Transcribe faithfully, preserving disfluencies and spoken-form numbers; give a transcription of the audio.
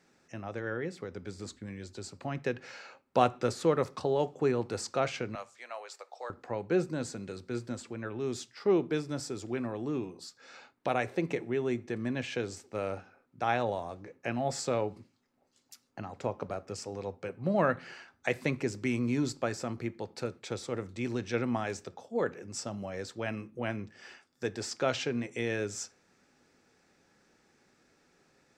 in other areas where the business community is disappointed. But the sort of colloquial discussion of, you know, is the court pro-business and does business win or lose? True, businesses win or lose. But I think it really diminishes the dialogue. And also, and I'll talk about this a little bit more, I think is being used by some people to, to sort of delegitimize the court in some ways when, when the discussion is